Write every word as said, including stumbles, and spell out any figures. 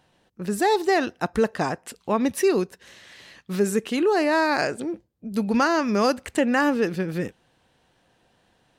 וזה ההבדל, הפלקט או המציאות. וזה כאילו היה דוגמה מאוד קטנה ו... ו- ו-